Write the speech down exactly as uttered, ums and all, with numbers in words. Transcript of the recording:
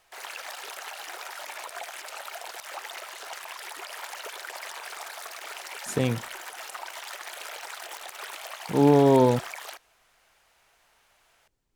Sim. O